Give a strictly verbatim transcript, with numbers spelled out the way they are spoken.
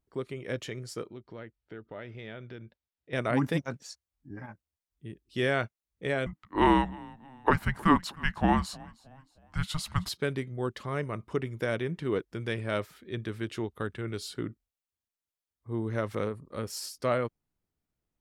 looking etchings that look like they're by hand. And, and I well, think, that's, yeah, yeah. And um, I think that's because they've just been spending more time on putting that into it than they have individual cartoonists who, who have a, a style